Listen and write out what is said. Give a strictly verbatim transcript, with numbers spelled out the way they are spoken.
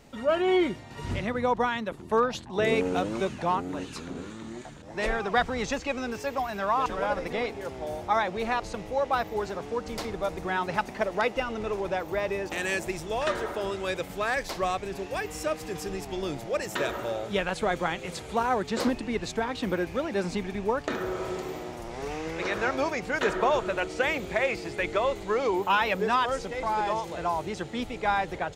Ready! And here we go, Brian, the first leg of the gauntlet. There, the referee has just given them the signal, and they're off right out of the gate. Here, all right, we have some four by fours that are fourteen feet above the ground. They have to cut it right down the middle where that red is. And as these logs are falling away, the flags drop, and there's a white substance in these balloons. What is that, Paul? Yeah, that's right, Brian. It's flour, just meant to be a distraction, but it really doesn't seem to be working. And they're moving through this both at the same pace as they go through. I am not surprised at all. These are beefy guys that got